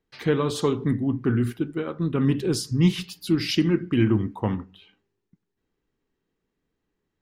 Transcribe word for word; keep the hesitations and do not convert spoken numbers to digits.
Keller sollten gut belüftet werden, damit es nicht zu Schimmelbildung kommt.